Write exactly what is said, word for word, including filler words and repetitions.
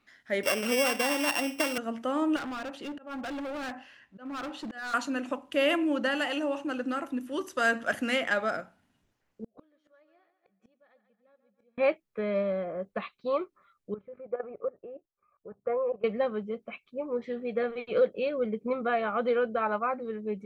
هيبقى اللي هو ده لأ أنت اللي غلطان، لأ ما أعرفش إيه، وطبعًا بقى اللي هو ده ما أعرفش ده عشان الحكام، وده لأ اللي هو إحنا اللي بنعرف نفوز، فتبقى خناقة بقى. وكل شوية دي بقى تجيب لها فيديوهات آه، تحكيم، وشوفي ده بيقول ايه، والتانية تجيب لها فيديوهات تحكيم وشوفي ده بيقول ايه، والاتنين بقى يقعدوا يردوا على بعض بالفيديو.